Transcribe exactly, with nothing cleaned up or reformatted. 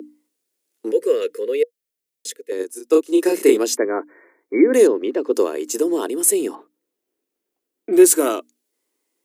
僕はこの家欲しくてずっと気にかけていましたが、幽霊を見たことは一度もありませんよ。ですが、